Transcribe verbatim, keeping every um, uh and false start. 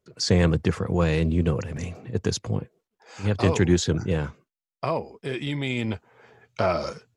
Sam a different way, and you know what I mean at this point. You have to oh. introduce him. Yeah. Oh, you mean uh,